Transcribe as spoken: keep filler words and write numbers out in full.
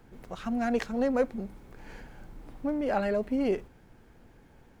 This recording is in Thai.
ทำงานอีกครั้งได้ไหมผมไม่มีอะไรแล้วพี่